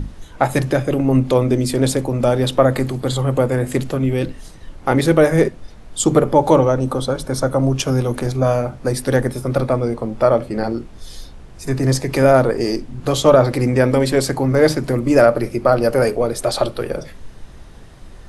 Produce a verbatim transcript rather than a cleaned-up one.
hacerte hacer un montón de misiones secundarias para que tu personaje pueda tener cierto nivel. A mí se me parece súper poco orgánico, ¿sabes? Te saca mucho de lo que es la, la historia que te están tratando de contar. Al final, si te tienes que quedar eh, dos horas grindeando misiones secundarias, se te olvida la principal, ya te da igual, estás harto ya.